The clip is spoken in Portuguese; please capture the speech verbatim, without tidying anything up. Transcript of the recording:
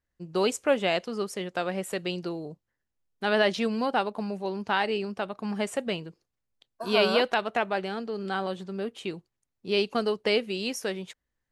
dois projetos, ou seja, eu tava recebendo. Na verdade, um eu tava como voluntária e um tava como recebendo. E aí eu Aham. tava trabalhando na loja do meu tio. E aí, quando eu teve isso, a gente